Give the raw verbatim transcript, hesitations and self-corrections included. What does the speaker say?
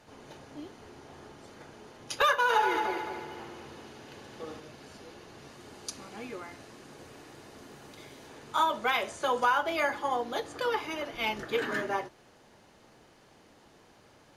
I know you are. All right, so while they are home, let's go ahead and get rid of that